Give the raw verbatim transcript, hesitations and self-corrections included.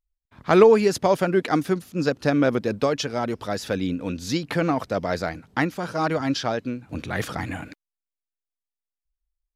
Hallo, hier ist Paul van Dyk. Am fünften September wird der Deutsche Radiopreis verliehen und Sie können auch dabei sein. Einfach Radio einschalten und live reinhören.